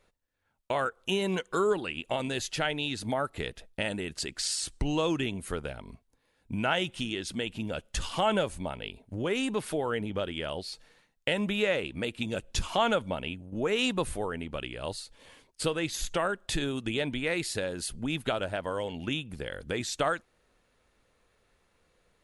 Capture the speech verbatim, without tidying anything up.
are in early on this Chinese market, and it's exploding for them. Nike is making a ton of money way before anybody else. N B A making a ton of money way before anybody else. So they start to, the N B A says, we've got to have our own league there. They start